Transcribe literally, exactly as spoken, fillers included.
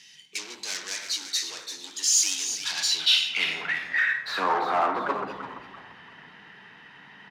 it will direct you to what you need to see in the passage anyway. So uh, look up the